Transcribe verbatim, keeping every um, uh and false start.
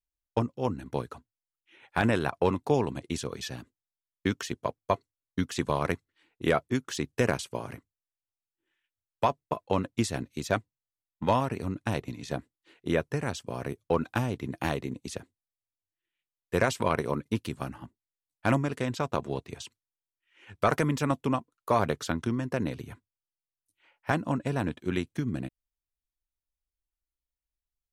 on onnenpoika. Hänellä on kolme isoisää. Yksi pappa, yksi vaari ja yksi teräsvaari. Pappa on isän isä, vaari on äidin isä ja teräsvaari on äidin äidin isä. Teräsvaari on ikivanha. Hän on melkein satavuotias. Tarkemmin sanottuna kahdeksankymmentäneljä. Hän on elänyt yli kymmenen